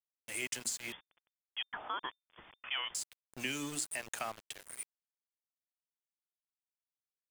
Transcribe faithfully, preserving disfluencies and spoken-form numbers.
agencies, news and commentary.